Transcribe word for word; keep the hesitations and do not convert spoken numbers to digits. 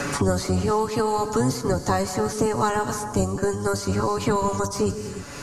この指標表を分子の対称性を表す点群の指標表を用い